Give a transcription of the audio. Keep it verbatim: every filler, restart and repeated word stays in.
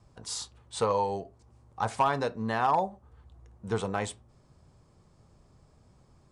So I find that now there's a nice